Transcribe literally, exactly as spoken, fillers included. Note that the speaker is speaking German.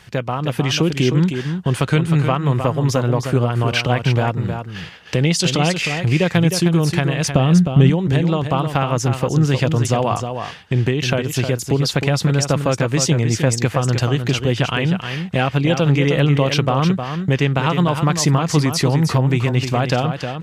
der Bahn dafür die Schuld geben und verkünden, wann und warum seine Lokführer erneut streiken werden. Der nächste Streik, wieder keine Züge und keine S-Bahn. Millionen Pendler und Bahnfahrer sind verunsichert und sauer. In Bild schaltet sich jetzt Bundesverkehrsminister Volker Wissing in die festgefahrenen Tarifgespräche ein. Er appelliert an G D L und Deutsche Bahn, mit dem Beharren auf Maximalpositionen kommen wir hier nicht weiter.